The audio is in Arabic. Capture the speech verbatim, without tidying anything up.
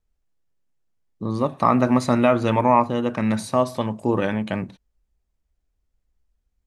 بالظبط. عندك مثلا لاعب زي مروان عطية، ده كان نساه اصلا الكورة يعني. كان